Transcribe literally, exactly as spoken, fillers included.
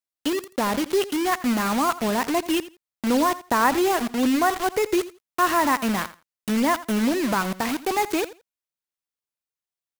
ᱤᱧ ᱥᱟᱹᱨᱤᱜᱮ ᱤᱧᱟᱹᱜ ᱱᱟᱣᱟ ᱚᱲᱟᱜ ᱞᱟᱹᱜᱤᱫ ᱱᱚᱣᱟ ᱛᱟᱨ ᱨᱮᱭᱟᱜ ᱜᱩᱱᱢᱟᱱ ᱦᱚᱛᱮᱛᱮ ᱦᱟᱦᱟᱲᱟᱜ ᱮᱱᱟ ᱾ ᱤᱧᱟᱹᱜ ᱩᱢᱩᱞ ᱵᱟᱝ ᱛᱟᱦᱮᱸ ᱠᱟᱱᱟ ᱡᱮ